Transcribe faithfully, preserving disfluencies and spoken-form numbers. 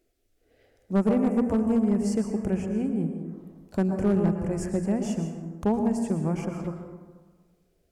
Во время выполнения всех упражнений контроль над происходящим полностью в ваших руках.